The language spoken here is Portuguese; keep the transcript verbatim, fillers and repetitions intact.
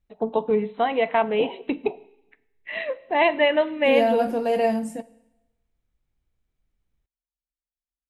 com um pouco de sangue e acabei perdendo medo. Criando a tolerância.